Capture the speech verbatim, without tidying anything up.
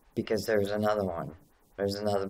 Because there's another one. There's another